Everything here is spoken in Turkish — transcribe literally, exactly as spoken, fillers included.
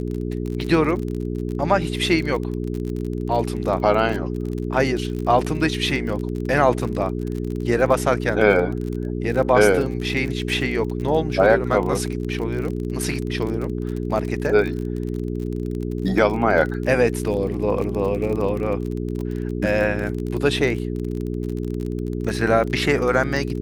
Gidiyorum ama hiçbir şeyim yok altımda. Paran yok. Hayır, altımda hiçbir şeyim yok. En altımda. Yere basarken. Evet. Yere bastığım evet. şeyin hiçbir şeyi yok. Ne olmuş Ayakkabı. oluyorum ben? Nasıl gitmiş oluyorum? Nasıl gitmiş oluyorum markete? Evet. Yalın ayak. Evet, doğru doğru doğru doğru. Ee, bu da şey. Mesela bir şey öğrenmeye gittiğim